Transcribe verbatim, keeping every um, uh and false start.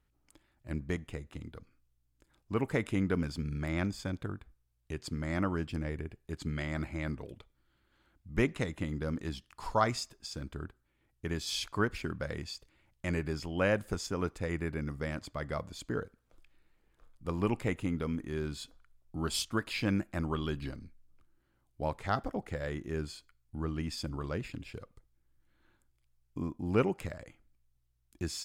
and Big K Kingdom. Little K Kingdom is man-centered, it's man-originated, it's man-handled. Big K Kingdom is Christ-centered, it is Scripture-based, and it is led, facilitated, and advanced by God the Spirit. The Little K Kingdom is restriction and religion, while capital K is release and relationship. L- little K is